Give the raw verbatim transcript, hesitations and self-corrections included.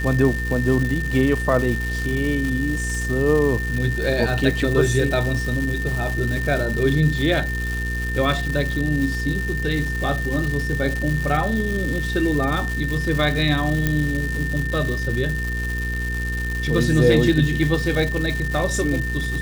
Quando eu, quando eu liguei, eu falei, que isso? Muito, é, Porque, a tecnologia tipo assim... tá avançando muito rápido, né, cara? Hoje em dia, eu acho que daqui uns cinco, três, quatro anos, você vai comprar um, um celular e você vai ganhar um, um computador, sabia? Tipo pois assim, no é, sentido hoje... de que você vai conectar o seu, o